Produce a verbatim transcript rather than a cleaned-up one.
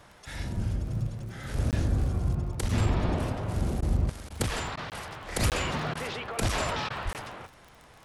Stratégique en approche.